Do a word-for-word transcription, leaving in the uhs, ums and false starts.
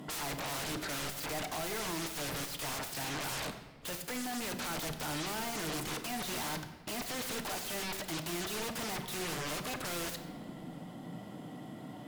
buy Quality Pros to get all your home service jobs done right. Just bring them your project online or with the Angie app, answer a few questions, and Angie will connect you with local pros